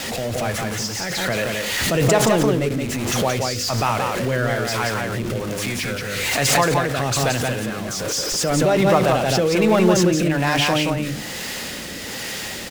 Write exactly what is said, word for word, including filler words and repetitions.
qualify for this tax credit, but it definitely would make me think twice about it, where I was hiring people in the future, as part of that cost-benefit analysis. So I'm glad you brought that up. So anyone listening internationally,